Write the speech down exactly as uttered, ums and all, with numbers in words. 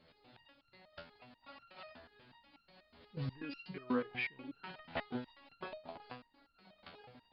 in this direction.